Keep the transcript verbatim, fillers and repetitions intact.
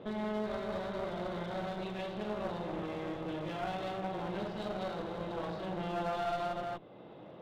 بشرا فجعله نسبا وصهرا